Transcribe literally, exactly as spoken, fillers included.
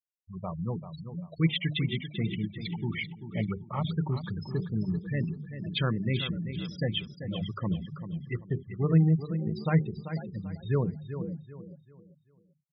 Without notice, quick strategic thinking is crucial, and with obstacles consistently independent, determination is essential in overcoming. It takes willingness, decisiveness, and resilience.